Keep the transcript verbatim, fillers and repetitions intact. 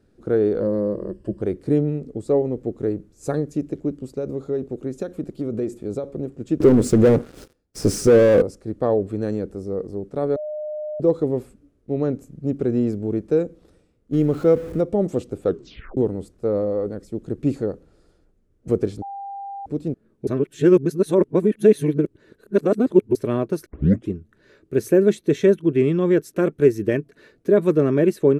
покрай, а, покрай Крим, особено покрай санкциите, които последваха и покрай всякакви такива действия. Западни, включително сега с а, Скрипал обвиненията за, за отравя. Дойдоха в момент дни преди изборите и имаха напомпващ ефект. Сигурност, някакси укрепиха вътрешна Путин. от страната с Путин. През следващите шест години новият стар президент трябва да намери свой